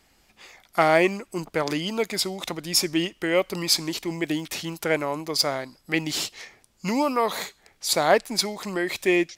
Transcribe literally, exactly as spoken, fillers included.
ein und Berliner gesucht, aber diese Wörter müssen nicht unbedingt hintereinander sein. Wenn ich nur noch Seiten suchen möchte,